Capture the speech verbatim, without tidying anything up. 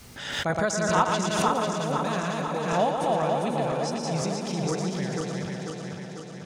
By pressing Option Shift on Mac or Alt four on Windows using the keyboard.